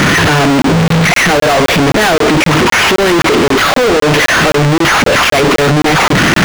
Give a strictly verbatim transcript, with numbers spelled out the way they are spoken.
um, how it all came about, because the stories that you're told are useless, right? They're messy.